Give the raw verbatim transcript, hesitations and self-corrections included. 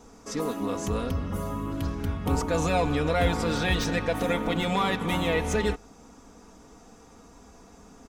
Села глаза. Он сказал: мне нравятся женщины, которые понимают меня и ценят